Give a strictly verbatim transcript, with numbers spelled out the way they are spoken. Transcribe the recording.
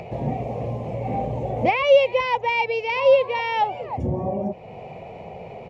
There you go, baby. There you go.